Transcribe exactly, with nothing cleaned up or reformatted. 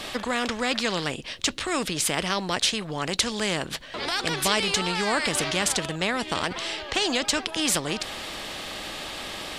the ground regularly to prove, he said, how much he wanted to live. Welcome Invited to New, to New York as a guest of the marathon, Pena took easily